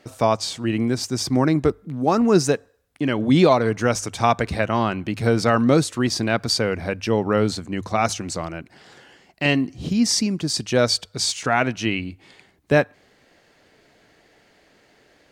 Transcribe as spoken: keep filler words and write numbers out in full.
thoughts reading this this morning, but one was that, you know, we ought to address the topic head on because our most recent episode had Joel Rose of New Classrooms on it. And he seemed to suggest a strategy that